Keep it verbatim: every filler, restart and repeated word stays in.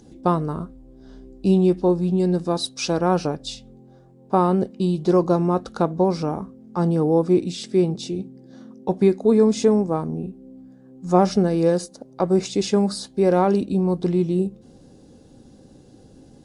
Pana i nie powinien was przerażać. Pan i droga Matka Boża, aniołowie i święci opiekują się wami. Ważne jest, abyście się wspierali i modlili